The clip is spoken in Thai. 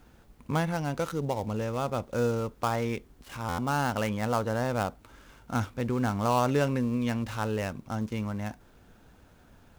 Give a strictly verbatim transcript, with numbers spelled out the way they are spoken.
ไม่ถ้างั้นก็คือบอกมาเลยว่าแบบเออไปช้ามากอะไรเงี้ยเราจะได้แบบอ่ะไปดูหนังรอเรื่องหนึ่งยังทันเลยอ่ะเอาจริงๆวันเนี้ย